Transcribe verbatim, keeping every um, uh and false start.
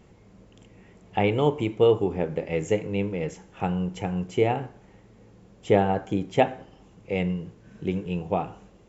I know people who have the exact name as Hang Chang Chieh Chia Tee Chiak and Linn In Hua